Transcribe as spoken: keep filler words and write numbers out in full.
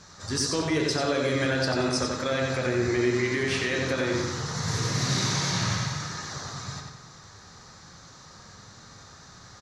जिसको भी अच्छा लगे मेरा चैनल सब्सक्राइब करें, मेरी वीडियो शेयर करें।